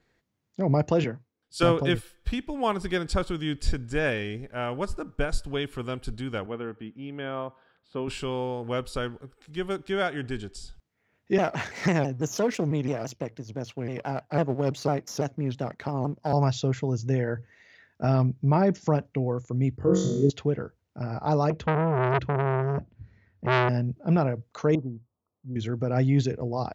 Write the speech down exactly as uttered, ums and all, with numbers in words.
Oh, my pleasure. So my pleasure. If people wanted to get in touch with you today, uh, what's the best way for them to do that? Whether it be email, social, website, give it, give out your digits. Yeah, the social media aspect is the best way. I, I have a website, seth muse dot com. All my social is there. Um, my front door for me personally is Twitter. Uh, I like Twitter, and I'm not a crazy user, but I use it a lot.